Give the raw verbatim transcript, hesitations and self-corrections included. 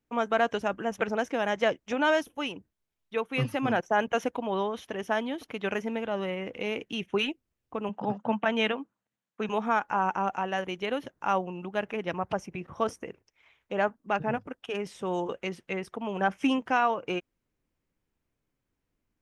más barato, o sea, las personas que van allá. Yo una vez fui, yo fui en Ujú. Semana Santa hace como dos, tres años, que yo recién me gradué eh, y fui con un co- compañero, fuimos a, a, a, a Ladrilleros a un lugar que se llama Pacific Hostel. Era bacano porque eso es, es como una finca, o, eh,